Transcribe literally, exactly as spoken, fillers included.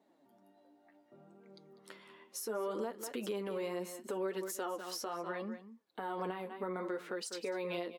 So let's begin with the word itself, sovereign. Uh, when I remember first hearing it,